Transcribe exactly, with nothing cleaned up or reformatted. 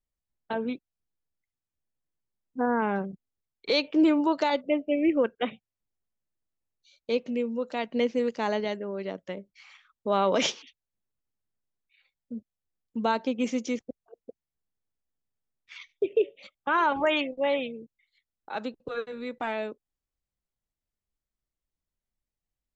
अभी हाँ, एक नींबू काटने से भी होता है। एक नींबू काटने से भी काला जादू हो जाता है। वाह भाई। बाकी किसी चीज हाँ, वही वही। अभी कोई भी पा...